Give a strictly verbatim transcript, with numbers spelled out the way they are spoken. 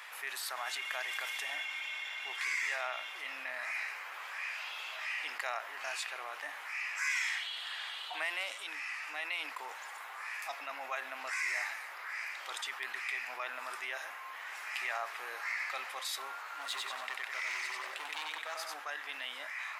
फिर सामाजिक कार्य करते हैं, वो कृपया इन इनका इलाज करवा दें। मैंने इन मैंने इनको अपना मोबाइल नंबर दिया है, पर्ची पे लिख के मोबाइल नंबर दिया है कि आप कल परसों मुझे कांटेक्ट कर लीजिएगा, क्योंकि उनके पास मोबाइल भी नहीं है